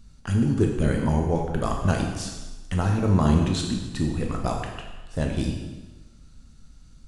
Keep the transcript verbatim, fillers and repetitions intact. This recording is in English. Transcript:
I knew that Barrymore walked about nights, and I had a mind to speak to him about it, said he.